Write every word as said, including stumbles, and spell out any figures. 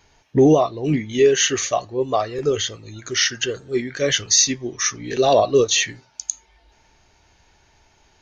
卢瓦隆吕耶是法国马耶讷省的一个市镇，位于该省西部，属于拉瓦勒区。